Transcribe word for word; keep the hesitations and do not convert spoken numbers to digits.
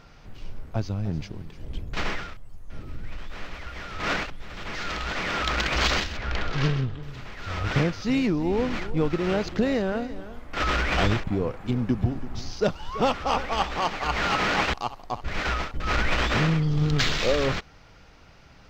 as I enjoyed it. I can't see you. You're getting less clear. I hope you're in the boots. uh.